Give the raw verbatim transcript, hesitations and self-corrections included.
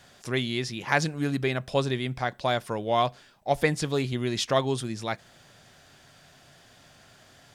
three years. He hasn't really been a positive impact player for a while. Offensively, he really struggles with his lack